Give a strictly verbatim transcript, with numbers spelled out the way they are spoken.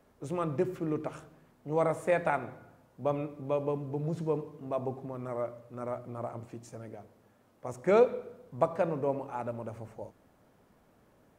Ousmane def fi lu tax ñu war a seetaan ba ba ba ba musiba mbaa kuma nara nara nara am fii ci Sénégal parce que bakkanu doomu aadama dafa fort